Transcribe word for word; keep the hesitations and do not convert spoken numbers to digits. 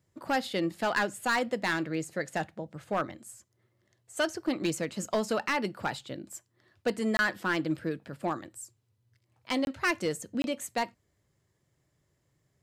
question fell outside the boundaries for acceptable performance. Subsequent research has also added questions, but did not find improved performance. And in practice, we'd expect